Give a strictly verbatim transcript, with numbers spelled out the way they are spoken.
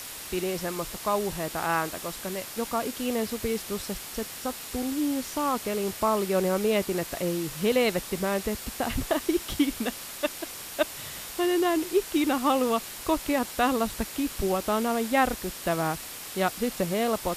pidin semmoista kauheata ääntä, koska ne joka ikinen supistus, se, se sattuu niin saakelin paljon, ja mä mietin, että ei helvetti, mä en tee tätä enää ikinä. Mä en enää ikinä halua kokea tällaista kipua, tää on aivan järkyttävää. Ja sit se helpot,